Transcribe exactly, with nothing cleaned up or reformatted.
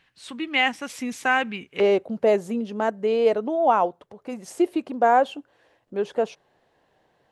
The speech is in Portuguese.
Submersa assim, sabe, eh, com um pezinho de madeira, no alto, porque se fica embaixo, meus cachorros